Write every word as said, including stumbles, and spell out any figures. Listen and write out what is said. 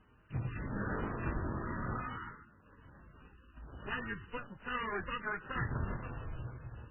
Wagner's foot and power is under attack.